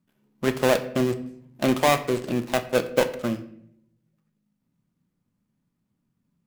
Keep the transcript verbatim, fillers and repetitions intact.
recollections, and classes in Catholic doctrine.